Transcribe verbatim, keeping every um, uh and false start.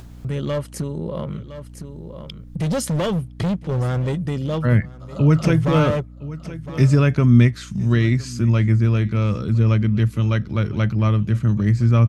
They love to um love to um they just love people, man. They they love right. uh, what's like the what's like the, is it like a mixed race and like is it like a is there like a different like like like a lot of different races out